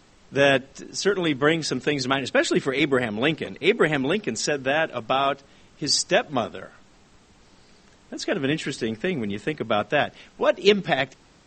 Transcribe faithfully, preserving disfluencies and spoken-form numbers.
that certainly brings some things to mind, especially for Abraham Lincoln. Abraham Lincoln said that about his stepmother. That's kind of an interesting thing when you think about that. What impact